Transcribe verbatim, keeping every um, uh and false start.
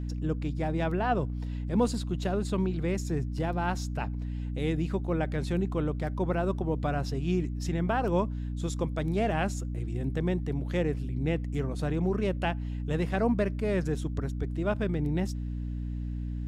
lo que ya había hablado. Hemos escuchado eso mil veces, ya basta. Eh, dijo con la canción y con lo que ha cobrado como para seguir. Sin embargo, sus compañeras, evidentemente mujeres, Linet y Rosario Murrieta, le dejaron ver que desde su perspectiva femenina es